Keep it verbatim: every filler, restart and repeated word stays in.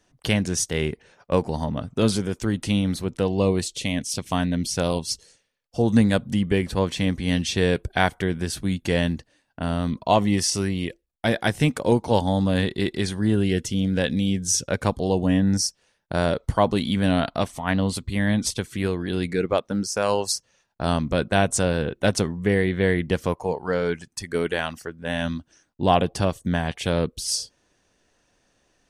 Kansas State, Oklahoma. Those are the three teams with the lowest chance to find themselves holding up the Big twelve championship after this weekend. Um, obviously, I, I think Oklahoma is really a team that needs a couple of wins, uh, probably even a, a finals appearance to feel really good about themselves. Um, but that's a that's a very, very difficult road to go down for them. A lot of tough matchups.